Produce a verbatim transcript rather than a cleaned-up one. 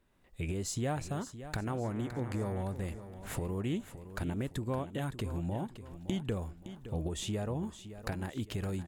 Gĩsiasa kana woni ũngĩ o wothe, bũrũri kana mĩtugo ya kĩhumo, indo, ũgũciarwo kana ikĩro